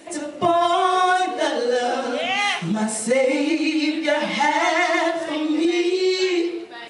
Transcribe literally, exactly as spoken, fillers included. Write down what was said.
To find the love my Savior had for me.